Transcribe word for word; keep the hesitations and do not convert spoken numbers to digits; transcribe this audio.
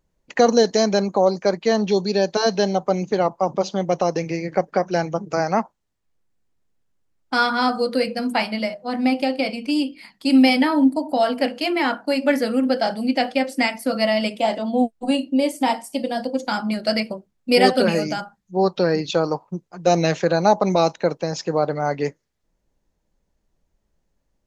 कर लेते हैं देन कॉल करके, एंड जो भी रहता है देन अपन फिर आप आपस में बता देंगे कि कब का प्लान बनता है ना। हाँ हाँ, वो तो एकदम फाइनल है। और मैं क्या कह रही थी कि मैं ना उनको कॉल करके मैं आपको एक बार जरूर बता दूंगी, ताकि आप स्नैक्स वगैरह लेके आ जाओ। मूवी में स्नैक्स के बिना तो कुछ काम नहीं होता, देखो मेरा वो तो तो है नहीं ही। होता। वो तो है ही, चलो। डन है फिर, है ना, अपन बात करते हैं इसके बारे में आगे।